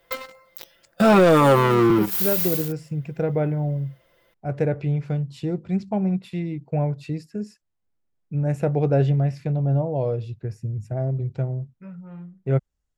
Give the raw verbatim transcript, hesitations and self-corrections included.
Hum... pesquisadores assim que trabalham a terapia infantil, principalmente com autistas, nessa abordagem mais fenomenológica, assim, sabe? Então, Uhum. eu